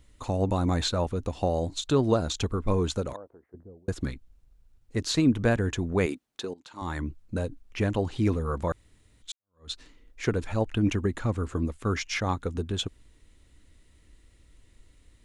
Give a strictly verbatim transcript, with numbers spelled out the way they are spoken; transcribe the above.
call by myself at the hall, still less to propose that Arthur should go with me. It seemed better to wait till time, that gentle healer of our sorrows, should have helped him to recover from the first shock of the disappointment.